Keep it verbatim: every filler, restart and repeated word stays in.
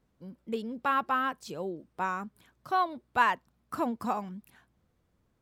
零八八九五八空八空空